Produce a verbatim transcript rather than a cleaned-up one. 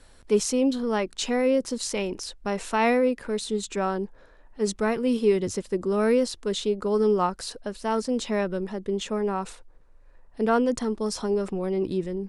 They seemed like chariots of saints, by fiery coursers drawn, as brightly hued as if the glorious, bushy, golden locks of thousand cherubim had been shorn off, and on the temples hung of morn and even.